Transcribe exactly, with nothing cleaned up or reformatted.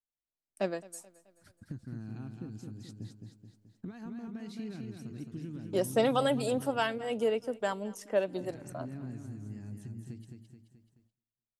Evet. Ha, aferin sana işte. Ben, ama ben şey verdim sana, ipucu Ya verdim. senin bana bir info vermene gerek yok. Ben bunu çıkarabilirim Ya zaten. bilemezsin ya. Senin zeki.